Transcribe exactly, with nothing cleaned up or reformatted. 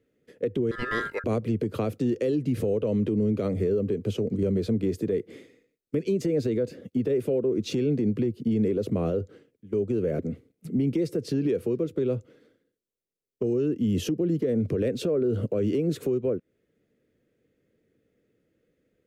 at du ikke bare bliver bekræftet i alle de fordomme, du nu engang havde om den person, vi har med som gæst i dag. Men en ting er sikkert. I dag får du et sjældent indblik i en ellers meget lukket verden. Min gæst er tidligere fodboldspiller, både i Superligaen, på landsholdet og i engelsk fodbold.